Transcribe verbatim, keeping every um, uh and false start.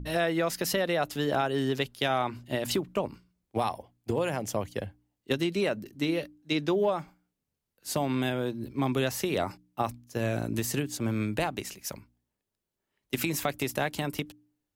Eh, jag ska säga det att vi är i vecka eh, fjorton. Wow, då har det hänt saker. Ja, det är det. Det, det är då som eh, man börjar se att eh, det ser ut som en bebis liksom. Det finns faktiskt, där kan jag tipsa